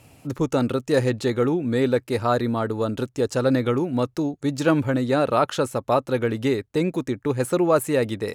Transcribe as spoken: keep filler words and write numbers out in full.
ಅದ್ಭುತ ನೃತ್ಯ ಹೆಜ್ಜೆಗಳು, ಮೇಲಕ್ಕೆ ಹಾರಿ ಮಾಡುವ ನೃತ್ಯ ಚಲನೆಗಳು ಮತ್ತು ವಿಜೃಂಭಣೆಯ ರಾಕ್ಷಸ ಪಾತ್ರಗಳಿಗೆ ತೆಂಕುತಿಟ್ಟು ಹೆಸರುವಾಸಿಯಾಗಿದೆ.